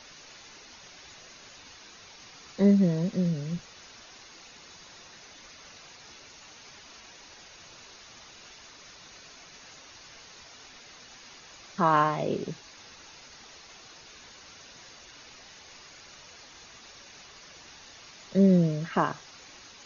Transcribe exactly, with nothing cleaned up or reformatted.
อือฮึๆใช่อืมค่ะ